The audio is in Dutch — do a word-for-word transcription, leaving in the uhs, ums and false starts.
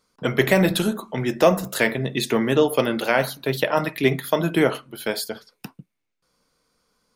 Een bekende truc om je tand te trekken is door middel van een draadje dat je aan de klink van de deur bevestigt.